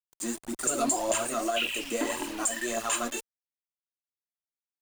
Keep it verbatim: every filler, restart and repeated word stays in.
Just because I'm hard, I light up the gas and I get hot like a